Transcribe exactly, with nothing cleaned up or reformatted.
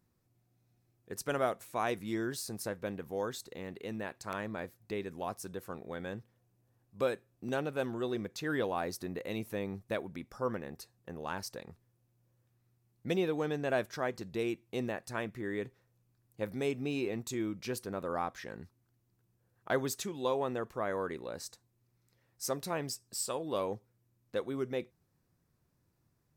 It's been about five years since I've been divorced, and in that time I've dated lots of different women, but none of them really materialized into anything that would be permanent and lasting. Many of the women that I've tried to date in that time period have made me into just another option. I was too low on their priority list. Sometimes so low that we would make